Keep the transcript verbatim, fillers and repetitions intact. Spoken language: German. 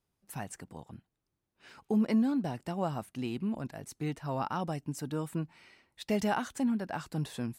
Pfalz geboren. Um in Nürnberg dauerhaft leben und als Bildhauer arbeiten zu dürfen, stellte er achtzehnhundertachtundfünfzig